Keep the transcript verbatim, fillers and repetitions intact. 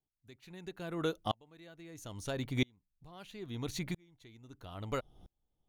ദക്ഷിണേന്ത്യക്കാരോട് അപമര്യാദയായി സംസാരിക്കുകയും ഭാഷയെ വിമർശിക്കുകയും ചെയ്യുന്നത് കാണുമ്പഴാ